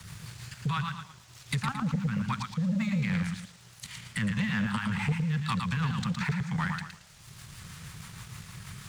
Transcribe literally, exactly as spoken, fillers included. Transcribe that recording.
But if I'm given what's going to be a gift, and then I'm handed a bill to pay for it,